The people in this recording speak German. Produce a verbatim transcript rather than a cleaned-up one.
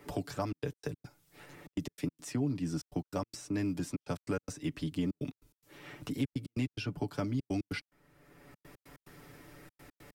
Programm der Zelle. Die Definition dieses Programms nennen Wissenschaftler das Epigenom. Die epigenetische Programmierung